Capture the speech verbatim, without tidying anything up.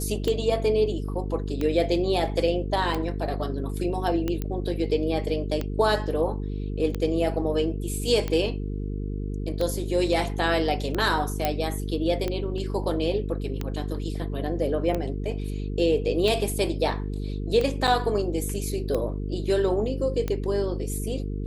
sí quería tener hijos porque yo ya tenía treinta años, para cuando nos fuimos a vivir juntos yo tenía treinta y cuatro, él tenía como veintisiete, entonces yo ya estaba en la quemada, o sea, ya si quería tener un hijo con él, porque mis otras dos hijas no eran de él, obviamente, eh, tenía que ser ya. Y él estaba como indeciso y todo. Y yo lo único que te puedo decir